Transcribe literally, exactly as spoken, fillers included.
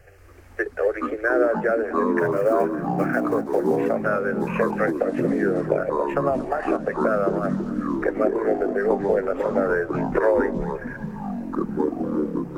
originada ya desde el Canadá, bajando por la zona del centro de Estados Unidos. La, la zona más afectada, más, que más duro le pegó fue la zona de Detroit.